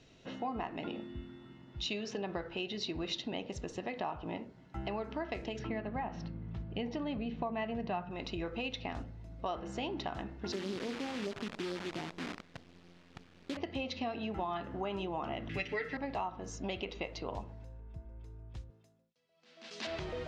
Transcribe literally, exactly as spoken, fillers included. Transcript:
Format menu. Choose the number of pages you wish to make a specific document, and WordPerfect takes care of the rest, instantly reformatting the document to your page count, while at the same time preserving the overall look and feel of your document. Get the page count you want when you want it with WordPerfect Office Make It Fit tool.